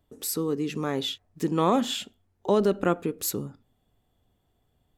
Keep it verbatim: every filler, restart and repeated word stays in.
A pessoa diz mais de nós ou da própria pessoa?